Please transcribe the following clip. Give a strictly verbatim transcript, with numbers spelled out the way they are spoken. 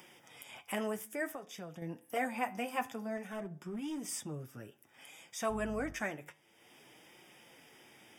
And with fearful children, they're ha- they have to learn how to breathe smoothly. So when we're trying to